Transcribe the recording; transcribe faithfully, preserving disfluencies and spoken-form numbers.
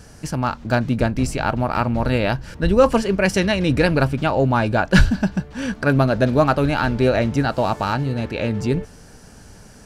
sama ganti-ganti si armor-armornya ya. Dan juga first impressionnya ini game grafiknya oh my god. Keren banget. Dan gua nggak tahu ini Unreal Engine atau apaan, Unity Engine.